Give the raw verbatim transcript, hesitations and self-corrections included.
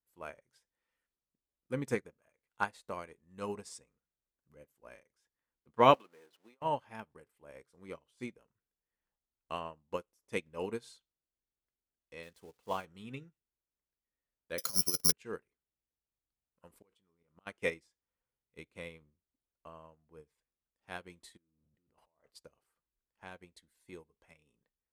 flags. Let me take that back. I started noticing red flags. The problem is we all have red flags and we all see them. Um, but to take notice and to apply meaning, that comes with maturity. Unfortunately, in my case, it came um, with having to do the hard stuff, having to feel the pain,